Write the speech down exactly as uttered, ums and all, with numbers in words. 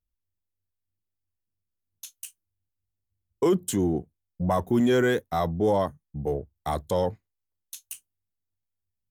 Otu gbakwunyere abụọ bụ atọ.